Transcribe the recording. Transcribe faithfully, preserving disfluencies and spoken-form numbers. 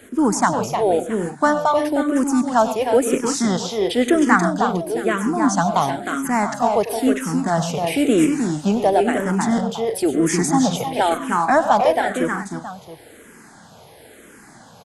录像回顾，官方初步计票结果显示，执政党和五样梦想党在超过七成的选区里赢得了百分之九十三的选票，而反对党只